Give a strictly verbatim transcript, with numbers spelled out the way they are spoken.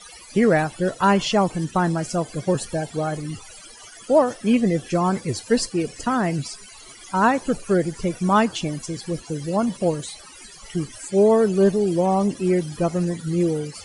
Hereafter I shall confine myself to horseback riding, for even if John is frisky at times, I prefer to take my chances with the one horse to four little long-eared government mules